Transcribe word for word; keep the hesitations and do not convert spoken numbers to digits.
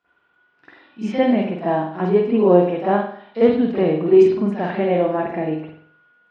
Izenek eta adjektiboek eta ez dute gure hizkuntza genero markarik.